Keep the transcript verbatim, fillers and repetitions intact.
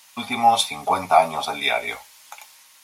Últimos cincuenta años del diario.